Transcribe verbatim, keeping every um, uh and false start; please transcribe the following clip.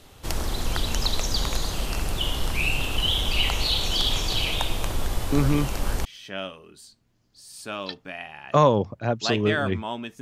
Mm-hmm. Shows so bad. Oh, absolutely. Like there are moments